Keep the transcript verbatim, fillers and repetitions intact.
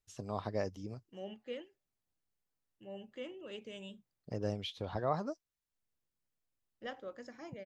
بس ان هو حاجة قديمة. ممكن. ممكن وايه تاني؟ ايه ده، هي مش تبقى حاجة واحدة؟ لا، بتبقى كذا حاجة